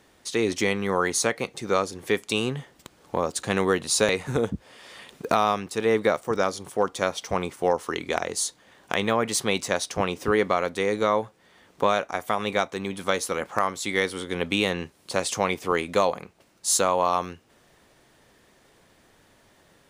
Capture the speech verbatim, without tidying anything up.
Today is January second, two thousand fifteen. Well, it's kind of weird to say. um, today I've got four thousand four test twenty-four for you guys. I know I just made test twenty-three about a day ago, but I finally got the new device that I promised you guys was going to be in test twenty-three going. So, um,